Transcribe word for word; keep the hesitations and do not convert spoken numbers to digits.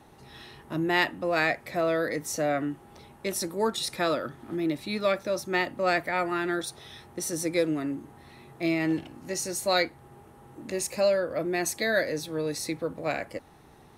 a matte black color. It's um, it's a gorgeous color. I mean, if you like those matte black eyeliners, this is a good one. And this is like, this color of mascara is really super black.